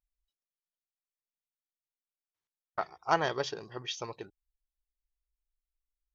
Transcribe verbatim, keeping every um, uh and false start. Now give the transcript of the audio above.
انا يا باشا اللي ما بحبش السمك.